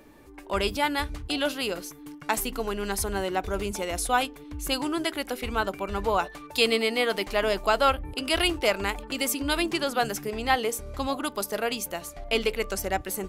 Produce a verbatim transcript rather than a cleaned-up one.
Orellana y Los Ríos, así como en una zona de la provincia de Azuay, según un decreto firmado por Noboa, quien en enero declaró a Ecuador en guerra interna y designó veintidós bandas criminales como grupos terroristas. El decreto será presentado